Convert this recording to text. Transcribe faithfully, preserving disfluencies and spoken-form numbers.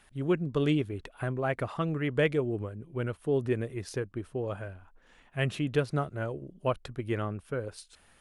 You wouldn't believe it. I'm like a hungry beggar woman when a full dinner is set before her, and she does not know what to begin on first.